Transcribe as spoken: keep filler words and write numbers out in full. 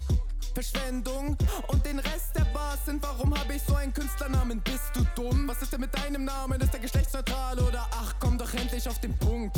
Verschwendung und den Rest der Bars sind, warum habe ich so einen Künstlernamen? Bist du dumm? Was ist denn mit deinem Namen? Ist der geschlechtsneutral oder ach, komm doch endlich auf den Punkt?